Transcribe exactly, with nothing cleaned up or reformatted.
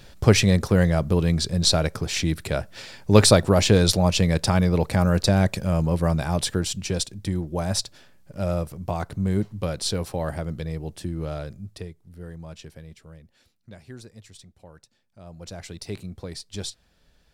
pushing and clearing out buildings inside of Klishchiivka. It looks like Russia is launching a tiny little counterattack um, over on the outskirts just due west of Bakhmut, but so far haven't been able to uh, take very much, if any, terrain. Now, here's the interesting part, um, what's actually taking place just